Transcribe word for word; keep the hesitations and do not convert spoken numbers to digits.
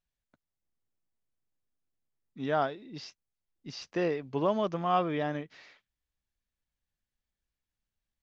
Ya iş- işte bulamadım abi yani.